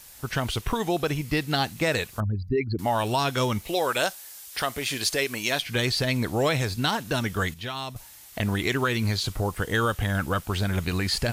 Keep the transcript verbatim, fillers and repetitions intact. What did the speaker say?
for Trump's approval, but he did not get it. From his digs at Mar-a-Lago in Florida, Trump issued a statement yesterday saying that Roy has not done a great job and reiterating his support for heir apparent Representative Elise Stefanik.